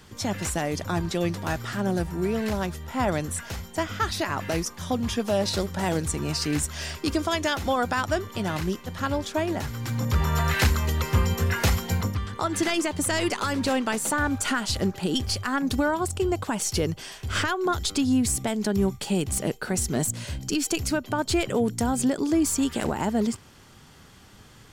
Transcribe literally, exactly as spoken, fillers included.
Each episode, I'm joined by a panel of real-life parents to hash out those controversial parenting issues. You can find out more about them in our Meet the Panel trailer. On today's episode, I'm joined by Sam, Tash and Peach, and we're asking the question, how much do you spend on your kids at Christmas? Do you stick to a budget, or does little Lucy get whatever... Li-